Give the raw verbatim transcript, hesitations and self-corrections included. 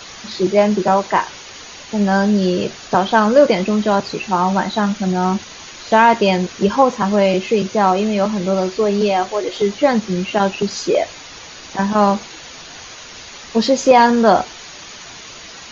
时间比较赶，可能你早上六点钟就要起床，晚上可能十二点以后才会睡觉，因为有很多的作业或者是卷子你需要去写。然后我是西安的，